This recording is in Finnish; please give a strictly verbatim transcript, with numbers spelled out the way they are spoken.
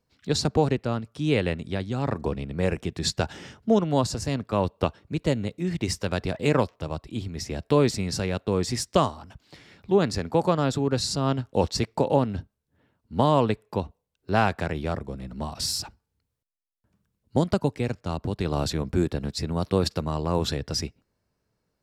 jossa pohditaan kielen ja jargonin merkitystä, muun muassa sen kautta, miten ne yhdistävät ja erottavat ihmisiä toisiinsa ja toisistaan. Luen sen kokonaisuudessaan, otsikko on Maallikko lääkärijargonin maassa. Montako kertaa potilaasi on pyytänyt sinua toistamaan lauseitasi